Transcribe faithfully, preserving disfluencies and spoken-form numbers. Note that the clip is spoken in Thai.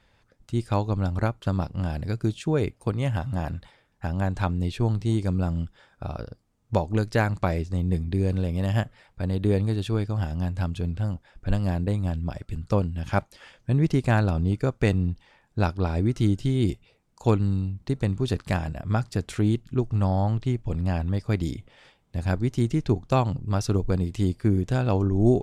ที่เขากำลังรับสมัครงานก็คือช่วยคนนี้หางานหางานทำในช่วงที่กำลังเอ่อบอกเลิกจ้างไปในหนึ่งเดือนอะไรเงี้ยนะฮะภายในเดือนก็จะช่วยเขาหางานทำจนทั้งพนักงานได้งานใหม่เป็นต้นนะครับเพราะฉะนั้นวิธีการเหล่านี้ก็เป็นหลากหลายวิธีที่คนที่เป็นผู้จัดการอ่ะมักจะ treat ลูกน้องที่ผลงานไม่ค่อยดีนะครับวิธีที่ถูกต้องมาสรุปกันอีกทีคือถ้าเรารู้